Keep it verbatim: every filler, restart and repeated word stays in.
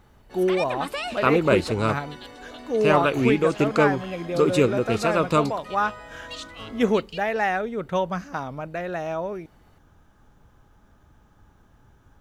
Cô à? tám mươi bảy trường hợp. Theo đại úy Đỗ Tiến Công, đội trưởng đội cảnh sát giao thông. หยุดได้แล้วหยุดโทรมาหามันได้แล้ว